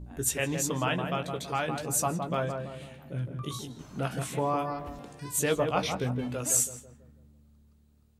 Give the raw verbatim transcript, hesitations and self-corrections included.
bisher nicht so meine, war total interessant, weil äh, ich nach wie vor sehr überrascht bin, dass